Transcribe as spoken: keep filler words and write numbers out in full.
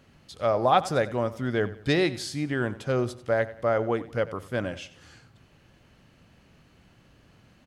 Uh, lots of that going through there. Big cedar and toast backed by white pepper finish.